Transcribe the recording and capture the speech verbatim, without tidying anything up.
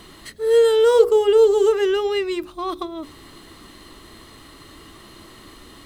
แล้วลูกกูลูกกูก็เป็นลูกไม่มีพ่อ